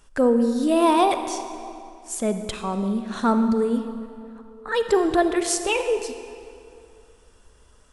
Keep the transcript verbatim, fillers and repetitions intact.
"Go yet?" said Tommy humbly. "I don't understand."